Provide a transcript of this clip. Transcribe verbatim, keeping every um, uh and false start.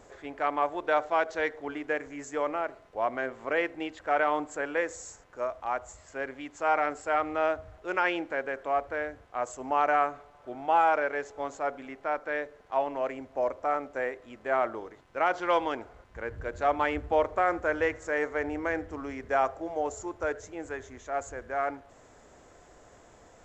fiindcă am avut de-a face cu lideri vizionari, cu oameni vrednici care au înțeles că a-ți servi țara înseamnă, înainte de toate, asumarea cu mare responsabilitate a unor importante idealuri. Dragi români, cred că cea mai importantă lecție a evenimentului de acum o sută cincizeci și șase de ani